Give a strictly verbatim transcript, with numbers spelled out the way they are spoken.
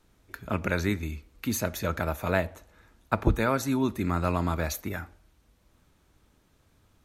El presidi, qui sap si el cadafalet, apoteosi última de l'home bèstia.